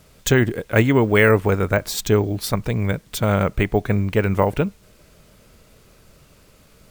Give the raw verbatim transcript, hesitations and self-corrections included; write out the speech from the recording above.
Too, are you aware of whether that's still something that uh, people can get involved in?